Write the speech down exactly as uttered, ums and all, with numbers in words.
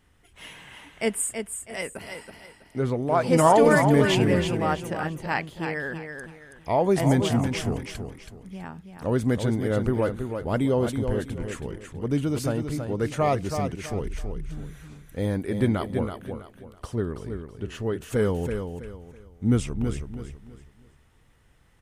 It's it's, it's, it's there's a lot. You know, always mention there's a lot to unpack here. Always As mention well. Detroit. Detroit. Yeah. yeah. Always mention, always you know, people like, like, why do you always compare it to Detroit? Detroit? Well, these are the these same are the people. Same they tried they this tried in Detroit. Detroit. And it and did not, it did work. not work. Clearly. Clearly. Detroit failed, failed miserably. miserably.